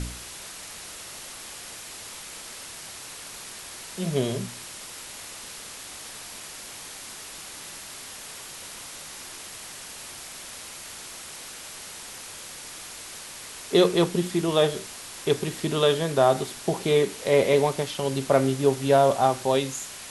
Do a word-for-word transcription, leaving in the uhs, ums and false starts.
Uhum. Eu, eu prefiro leg- eu prefiro legendados porque é, é uma questão de para mim de ouvir a, a voz